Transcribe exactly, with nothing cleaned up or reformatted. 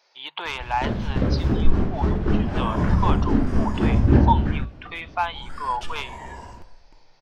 一队来自精英护龙军的特种部队奉命推翻一个为